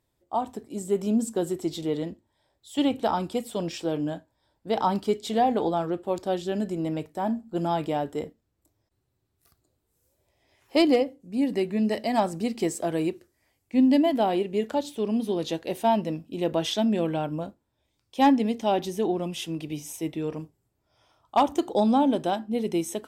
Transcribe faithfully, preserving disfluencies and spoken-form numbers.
Artık izlediğimiz gazetecilerin sürekli anket sonuçlarını ve anketçilerle olan röportajlarını dinlemekten gına geldi. Hele bir de günde en az bir kez arayıp gündeme dair birkaç sorumuz olacak efendim ile başlamıyorlar mı? Kendimi tacize uğramışım gibi hissediyorum. Artık onlarla da neredeyse